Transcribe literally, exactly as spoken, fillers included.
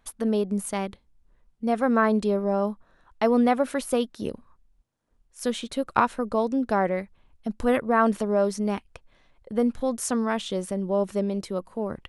The maiden said, "Never mind, dear Ro, I will never forsake you." So she took off her golden garter and put it round the Roe's neck, then pulled some rushes and wove them into a cord.